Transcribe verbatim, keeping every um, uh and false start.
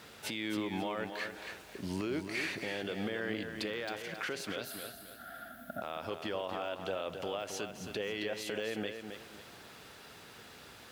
If you mark Luke and a merry day after Christmas, I uh, hope you all had a blessed day yesterday. Make